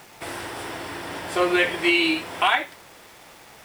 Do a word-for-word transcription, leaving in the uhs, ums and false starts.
So the, the I